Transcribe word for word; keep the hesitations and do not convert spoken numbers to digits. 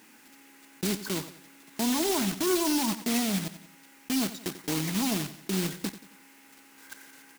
実はこの前それがまあ命とこういうもんっていう